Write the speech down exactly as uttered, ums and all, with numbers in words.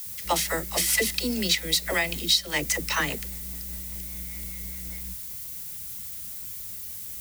buffer of fifteen meters around each selected pipe.